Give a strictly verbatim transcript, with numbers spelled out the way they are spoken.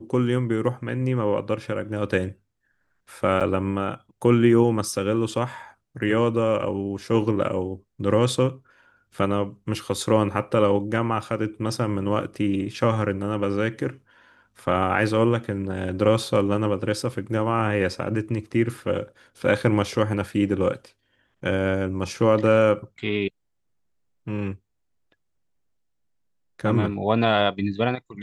كل يوم بيروح مني ما بقدرش ارجعه تاني. فلما كل يوم استغله صح، رياضة او شغل او دراسة، فانا مش خسران. حتى لو الجامعة خدت مثلا من وقتي شهر ان انا بذاكر، فعايز اقول لك ان الدراسة اللي انا بدرسها في الجامعة هي ساعدتني كتير في في اخر مشروع هنا فيه دلوقتي. آه، المشروع ده. اوكي. مم. كمل. تمام. وانا بالنسبه لي انا